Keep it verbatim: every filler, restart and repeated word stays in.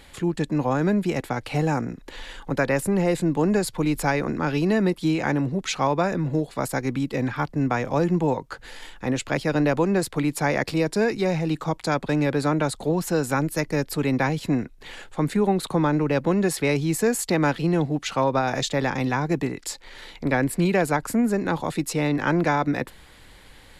fluteten Räumen wie etwa Kellern. Unterdessen helfen Bundespolizei und Marine mit je einem Hubschrauber im Hochwassergebiet in Hatten bei Oldenburg. Eine Sprecherin der Bundespolizei erklärte, ihr Helikopter bringe besonders große Sandsäcke zu den Deichen. Vom Führungskommando der Bundeswehr hieß es, der Marinehubschrauber erstelle ein Lagebild. In ganz Niedersachsen sind nach offiziellen Angaben etwa